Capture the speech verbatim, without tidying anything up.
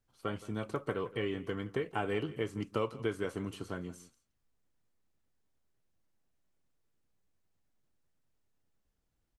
Frank Sinatra, pero evidentemente Adele es mi top desde hace muchos años.